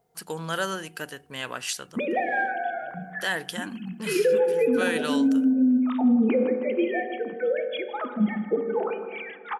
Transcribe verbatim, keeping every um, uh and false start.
Artık onlara da dikkat etmeye başladım. Derken böyle oldu.